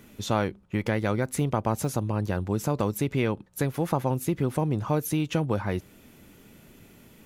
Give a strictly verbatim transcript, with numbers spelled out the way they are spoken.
稅，預計有一千八百七十萬人會收到支票。政府發放支票方面開支將會係